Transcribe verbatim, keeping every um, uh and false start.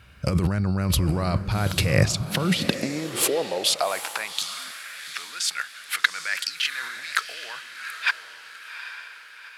of the Random Rounds with Rob podcast. First and foremost, I'd like to thank you, the listener, for coming back each and every week or